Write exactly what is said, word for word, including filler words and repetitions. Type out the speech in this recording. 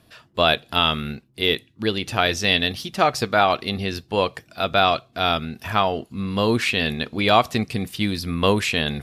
but um, it really ties in. And he talks about in his book about um, how motion, we often confuse motion